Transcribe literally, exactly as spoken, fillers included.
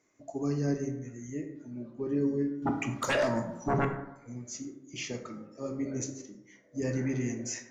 kuba yaremereye umugore we gutuka abakuru munsi y'ishyaka y'abaminisitiri byari birenze